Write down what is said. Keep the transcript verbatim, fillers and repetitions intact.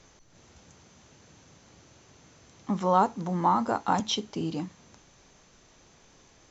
влад бумага а четыре